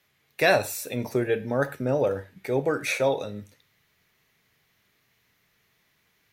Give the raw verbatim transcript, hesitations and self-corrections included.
Guests included Mark Miller, Gilbert Shelton.